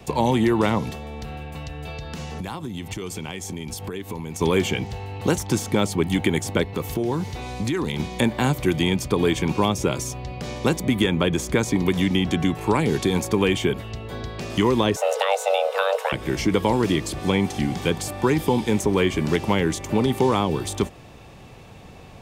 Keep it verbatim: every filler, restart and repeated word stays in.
all year round. Now that you've chosen Icynene spray foam insulation, let's discuss what you can expect before, during, and after the installation process. Let's begin by discussing what you need to do prior to installation. Your licensed Icynene contractor should have already explained to you that spray foam insulation requires twenty-four hours to